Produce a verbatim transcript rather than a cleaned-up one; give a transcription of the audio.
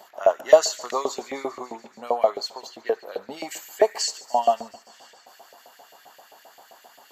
Uh, yes, for those of you who know, I was supposed to get a knee fixed on